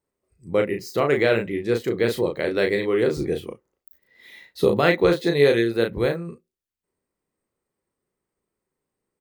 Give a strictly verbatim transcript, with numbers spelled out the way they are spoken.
But it's not a guarantee, it's just your guesswork, as like anybody else's guesswork. So my question here is that when